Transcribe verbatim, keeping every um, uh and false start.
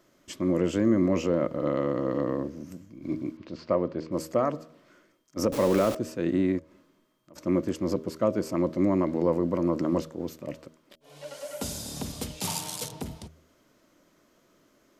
В режимі може е, ставитись на старт, заправлятися і автоматично запускатись, саме тому вона була вибрана для морського старту.